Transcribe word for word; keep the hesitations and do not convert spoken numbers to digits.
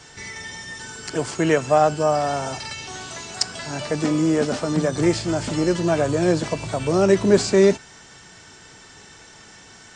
eu fui levado à, à academia da família Griffith, na Figueiredo Magalhães, de Copacabana, e comecei